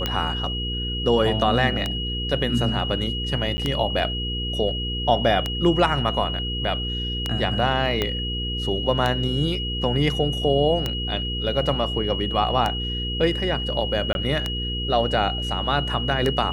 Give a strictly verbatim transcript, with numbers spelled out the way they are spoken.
ธาครับโดยตอนแรกเนี่ยจะเป็นสถาปนิกใช่ไหมที่ออกแบบโครงออกแบบรูปร่างมาก่อนอะแบบอยากได้สูงประมาณนี้ตรงนี้โค้งๆอ่ะแล้วก็จะมาคุยกับวิศวะว่าเอ้ยถ้าอยากจะออกแบบแบบเนี้ยเราจะสามารถทำได้หรือเปล่า